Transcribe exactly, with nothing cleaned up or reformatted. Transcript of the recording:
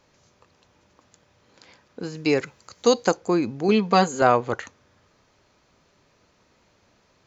сбер кто такой бульбазавр